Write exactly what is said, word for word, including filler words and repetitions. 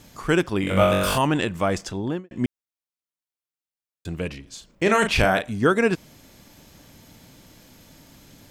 critically about common advice to limit meat and veggies. In our chat, you're going to